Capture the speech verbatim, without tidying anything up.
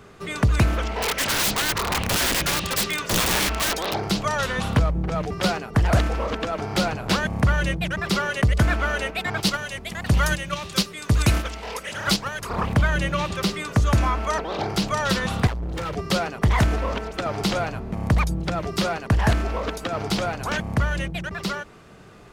Burner, burner, burner, burner, burner, burner, burner.